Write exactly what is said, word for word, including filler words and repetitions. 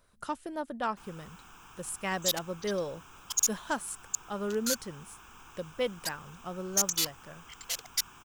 coffin of a document, the scabbard of a bill, the husk of a remittance, the bedgown of a love letter.